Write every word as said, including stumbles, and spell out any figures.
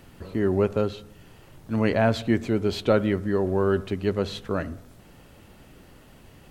here with us. And we ask you through the study of your word to give us strength.